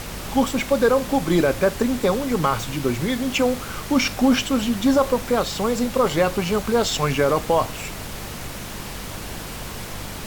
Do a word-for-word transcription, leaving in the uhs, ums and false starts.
Cursos poderão cobrir até trinta e um de março de dois mil e vinte e um os custos de desapropriações em projetos de ampliações de aeroportos.